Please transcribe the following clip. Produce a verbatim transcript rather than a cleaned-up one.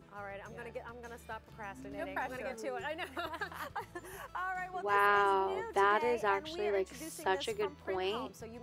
All right, I'm yeah. gonna get. I'm gonna stop procrastinating. No I'm gonna get to it. I know. All right. Well, wow, this is new that today, is actually like such a good point. So you